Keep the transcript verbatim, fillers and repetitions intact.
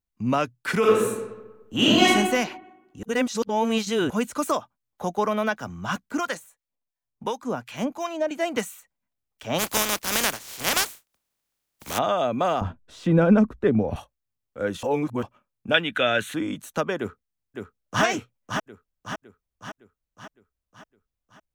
真っ黒です。いいえ先生、ゆくでしょんいじゅう、こいつこそ心の中真っ黒です。僕は健康になりたいんです。健康のためなら死ねます。まあまあ、死ななくても。何かスイーツ食べる。はい。